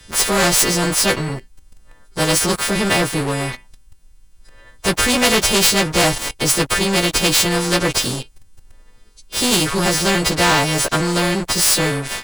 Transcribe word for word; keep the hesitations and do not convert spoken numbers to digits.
for us is uncertain. Let us look for him everywhere. The premeditation of death is the premeditation of liberty. He who has learned to die has unlearned to serve.